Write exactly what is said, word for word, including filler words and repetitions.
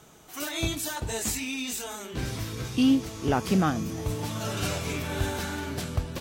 I Lucky Man.